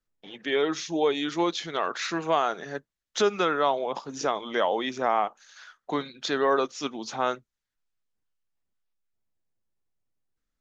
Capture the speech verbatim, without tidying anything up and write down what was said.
你别说，一说去哪儿吃饭，你还真的让我很想聊一下关于这边儿的自助餐。